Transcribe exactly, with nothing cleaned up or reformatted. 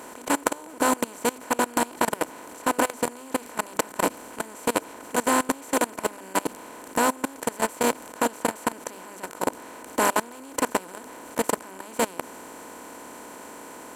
बिथांखौ गावनि जै खालामनाय आरो साम्रायजोनि रैखानि थाखाय मोनसे मोजाङै सोलोंथाइ मोननाय गावनो थोजासे खालसा सान्थ्रि हानजाखौ दालांनायनि थाखायबो गोसोखांनाय जायो।